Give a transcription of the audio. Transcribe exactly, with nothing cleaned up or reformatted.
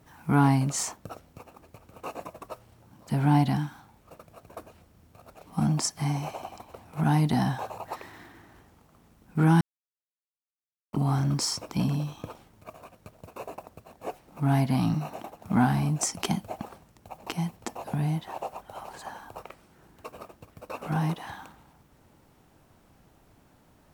rides. The rider. Once a rider. Ride. Once the riding rides. Get, get rid of the rider.